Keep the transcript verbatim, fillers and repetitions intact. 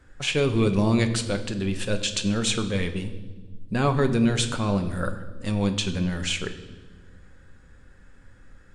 Asha, who had long expected to be fetched to nurse her baby, now heard the nurse calling her and went to the nursery.